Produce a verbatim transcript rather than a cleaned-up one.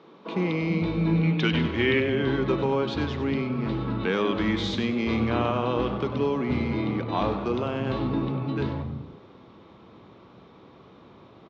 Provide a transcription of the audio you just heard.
King, till you hear the voices ring, they'll be singing out the glory of the land.